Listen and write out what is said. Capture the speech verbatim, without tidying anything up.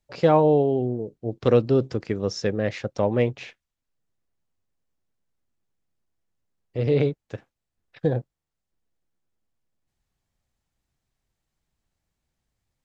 que é o, o produto que você mexe atualmente? Eita,